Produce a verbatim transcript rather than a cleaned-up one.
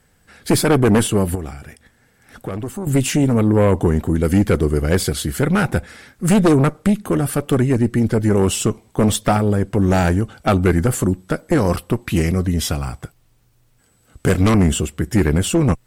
Si sarebbe messo a volare. Quando fu vicino al luogo in cui la vita doveva essersi fermata, vide una piccola fattoria dipinta di rosso, con stalla e pollaio, alberi da frutta e orto pieno di insalata. Per non insospettire nessuno,